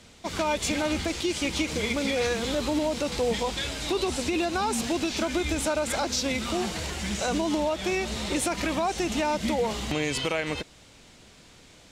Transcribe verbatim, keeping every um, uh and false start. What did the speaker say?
Чи навіть таких, яких не було до того. Тут от біля нас будуть робити зараз аджику, молоти і закривати для АТО. Ми збираємо